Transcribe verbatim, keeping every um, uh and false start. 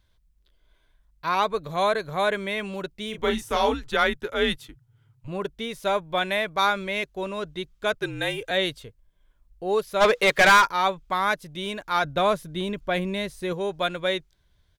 आब घर घरमे मूर्ति बैसाओल जाइत अछि, मूर्तिसभ बनयबामे कोनो दिक्कत नहि अछि, ओसभ एकरा आब पाँच दिन आ दस दिन पहिने सेहो बनबैत